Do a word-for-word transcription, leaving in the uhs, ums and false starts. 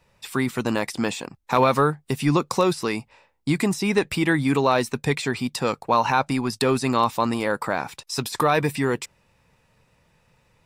free for the next mission. However, if you look closely, you can see that Peter utilized the picture he took while Happy was dozing off on the aircraft. Subscribe if you're a